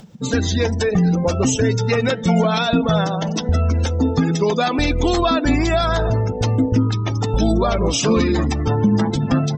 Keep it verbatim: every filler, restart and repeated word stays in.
Se siente cuando se llena tu alma de toda mi cubanía. Cubano soy,